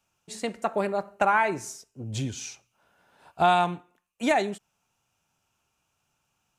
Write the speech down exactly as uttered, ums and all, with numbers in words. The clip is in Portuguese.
gente sempre está correndo atrás disso. Um, e aí